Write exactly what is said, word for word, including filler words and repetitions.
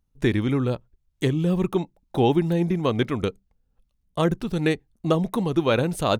തെരുവിലുള്ള എല്ലാവർക്കും Covid nineteen വന്നിട്ടുണ്ട്. അടുത്തുതന്നെ നമുക്കും അത് വരാൻ സാധ്യതയുണ്ട്.